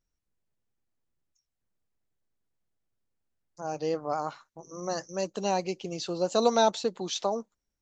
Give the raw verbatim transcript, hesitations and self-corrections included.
अरे वाह, मैं मैं इतने आगे की नहीं सोचा। चलो मैं आपसे पूछता हूँ।